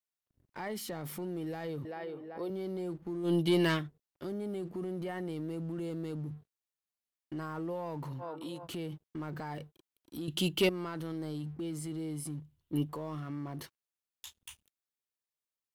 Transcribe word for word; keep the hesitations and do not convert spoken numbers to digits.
Aisha Funmilayo, onye na-ekwuru ndị na onye na-ekwuru ndị a na-emegburu emegbu na-alụ ọgụ ike maka ikike mmadụ na ikpe ziri ezi nke ọha mmadụ.